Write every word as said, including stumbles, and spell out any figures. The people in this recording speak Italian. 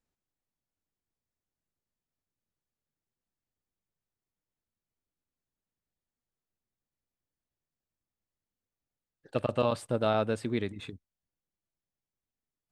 È stata tosta da, da seguire, dici?